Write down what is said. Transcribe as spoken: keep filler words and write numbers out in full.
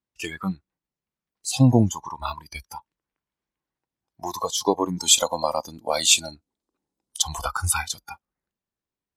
계획은 성공적으로 마무리됐다. 모두가 죽어버린 듯이라고 말하던 와이씨는 전보다 근사해졌다.